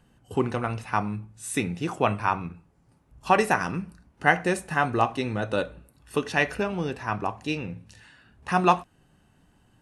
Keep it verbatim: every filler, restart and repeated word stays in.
คุณกำลังทำสิ่งที่ควรทำข้อที่สาม practice time blocking method ฝึกใช้เครื่องมือ time blocking time block